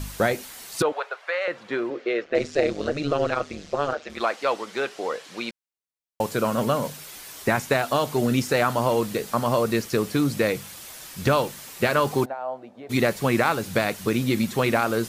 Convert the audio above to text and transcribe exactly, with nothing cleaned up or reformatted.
right? So what the feds do is they say, well, let me loan out these bonds and be like, yo, we're good for it. We defaulted on a loan. That's that uncle when he say, I'm gonna hold it, I'm gonna hold this till Tuesday. Dope. That uncle not only give you that twenty dollars back, but he give you twenty dollars